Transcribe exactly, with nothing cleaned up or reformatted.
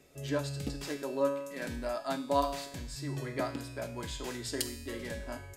just to take a look and uh, unbox and see what we got in this bad boy. So what do you say we dig in, huh?